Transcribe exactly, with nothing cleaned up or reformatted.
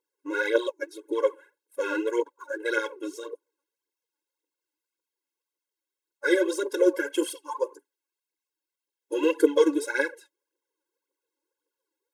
ما يلا حجز كورة فنروح نلعب بالظبط. ايوه بالظبط، لو انت هتشوف صحابك. وممكن برضه ساعات